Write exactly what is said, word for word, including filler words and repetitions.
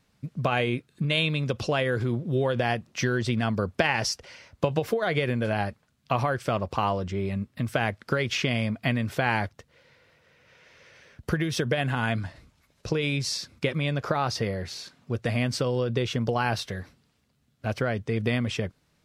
by naming the player who wore that jersey number best. But before I get into that, a heartfelt apology, and in fact, great shame. And in fact, producer Benheim, please get me in the crosshairs with the Han Solo Edition blaster. That's right, Dave Damashek